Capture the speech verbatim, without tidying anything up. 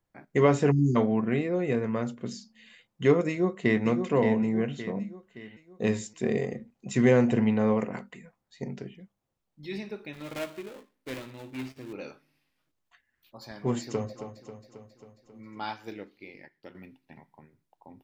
Y va a ser muy aburrido y además, pues, yo digo que en otro universo, este, si hubieran terminado rápido, siento yo. Yo siento que no rápido, pero no hubiese durado. O sea, no hubiese Justo. aguantado más de lo que actualmente tengo con, con